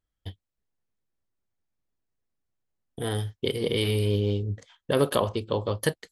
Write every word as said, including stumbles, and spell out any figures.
À, vậy thì đối với cậu thì cậu cậu thích